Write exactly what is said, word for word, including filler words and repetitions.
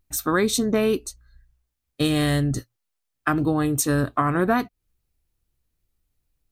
expiration date, and I'm going to honor that.